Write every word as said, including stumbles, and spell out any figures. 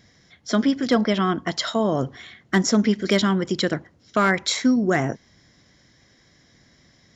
Some people don't get on at all, and some people get on with each other far too well.